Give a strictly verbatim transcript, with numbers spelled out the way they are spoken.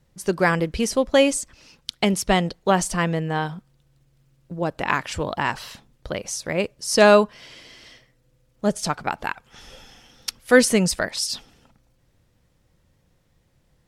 It's the grounded, peaceful place, and spend less time in the what the actual F place, right? So let's talk about that. First things first.